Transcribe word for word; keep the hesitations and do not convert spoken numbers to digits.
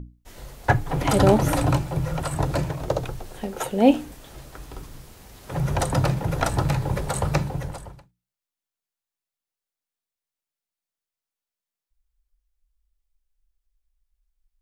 head off, hopefully.